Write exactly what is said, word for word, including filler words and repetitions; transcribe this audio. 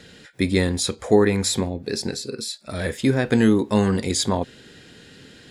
begin supporting small businesses. Uh, if you happen to own a small